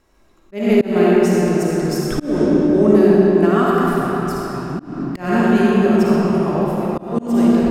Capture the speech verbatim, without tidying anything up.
Wenn wir der Meinung sind, dass wir das tun, ohne nachgefragt zu haben, dann regen wir uns auch